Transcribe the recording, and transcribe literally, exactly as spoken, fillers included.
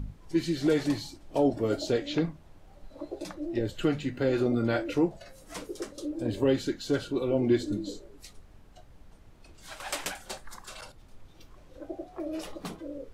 This is Leslie's old bird section. He has twenty pairs on the natural and is very successful at a long distance.